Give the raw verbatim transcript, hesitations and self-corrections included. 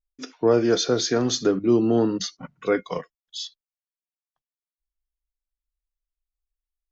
Radio Sessions de Blue Moon Records.